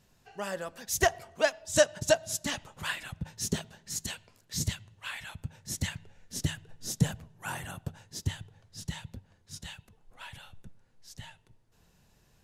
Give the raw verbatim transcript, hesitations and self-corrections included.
Right up, step, step, step, step, step, right up, step, step, step, right up, step, step, step, right up, step, step, step, right up, step.